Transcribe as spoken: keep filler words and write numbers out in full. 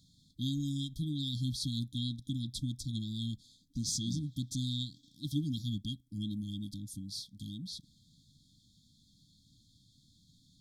E put all our hopes for a good, good old two ten and oh this season. But uh, if you want to have a bet on the Miami Dolphins games,